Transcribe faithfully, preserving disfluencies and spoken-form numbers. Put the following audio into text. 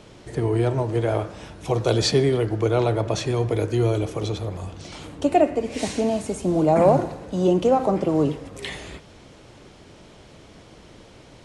Este gobierno, que era fortalecer y recuperar la capacidad operativa de las Fuerzas Armadas. ¿Qué características tiene ese simulador y en qué va a contribuir?